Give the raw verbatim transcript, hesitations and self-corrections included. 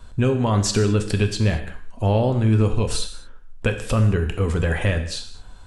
No monster lifted its neck. All knew the hoofs that thundered over their heads.